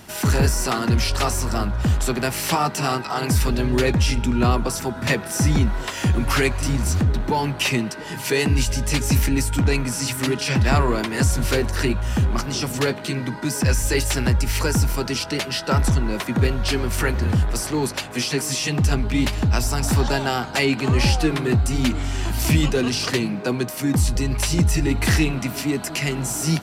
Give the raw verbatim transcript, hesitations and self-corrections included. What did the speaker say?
Fresse an dem Straßenrand. Sogar dein Vater hat Angst vor dem Rap-G, du laberst vor Pepsin. Im Crack-Deals, du Bonkind. Wenn nicht die Taxi, verlierst du dein Gesicht wie Richard Arrow im Ersten Weltkrieg. Mach nicht auf Rap King, du bist erst sechzehn. Halt die Fresse, vor dir steht ein Staatsgründer wie Benjamin Franklin. Was los? Wie stellst dich hinterm Beat? Hast Angst vor deiner eigenen Stimme, die widerlich klingt. Damit willst du den Titel kriegen, die wird kein Sieg